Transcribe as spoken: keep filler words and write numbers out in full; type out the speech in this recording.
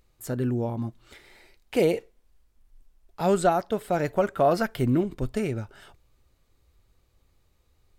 dell'uomo, che ha osato fare qualcosa che non poteva.